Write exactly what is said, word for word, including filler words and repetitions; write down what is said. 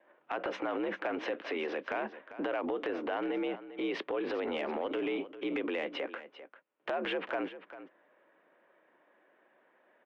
От основных концепций языка до работы с данными и использования модулей и библиотек. Также в конце